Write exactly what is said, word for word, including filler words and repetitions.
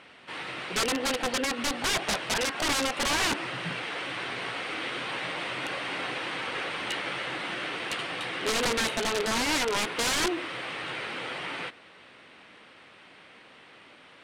Ganun ko ganun dugo, anak ko ano ko na. Yan ang masalangga ang ating